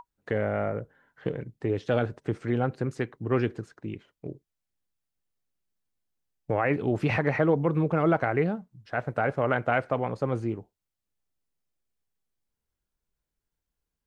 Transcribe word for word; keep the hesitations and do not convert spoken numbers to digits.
تشتغل في فريلانس، تمسك بروجكتس كتير. وعايز وفي حاجه حلوه برضه ممكن اقول لك عليها، مش عارف انت عارفها ولا لا. انت عارف طبعا اسامه زيرو.